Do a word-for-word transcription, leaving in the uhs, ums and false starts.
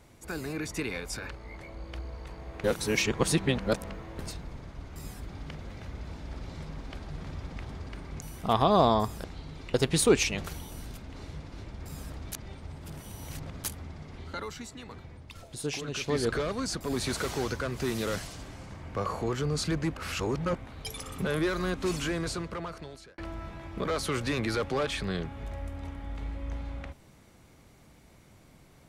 Остальные растеряются. Как следующая степенька. Ага, это песочник. Хороший снимок. Песочный Сколько человек. Песка высыпалось из какого-то контейнера. Похоже на следы шоуда. Наверное, тут Джеймисон промахнулся. Раз уж деньги заплачены.